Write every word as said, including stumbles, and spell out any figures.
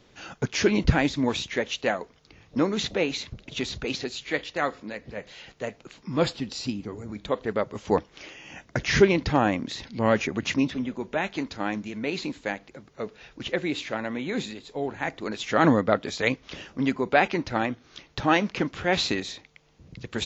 a trillion times more stretched out. No new space. It's just space that's stretched out from that, that, that mustard seed, or what we talked about before. A trillion times larger, which means when you go back in time, the amazing fact of, of which every astronomer uses, it's old hat to an astronomer about to say, when you go back in time, time compresses the